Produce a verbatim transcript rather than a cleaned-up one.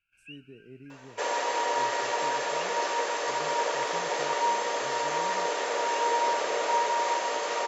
Suydu, eriydi.